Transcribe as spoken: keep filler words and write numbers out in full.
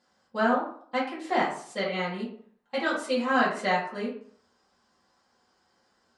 Well, I confess, said Annie, I don't see how exactly.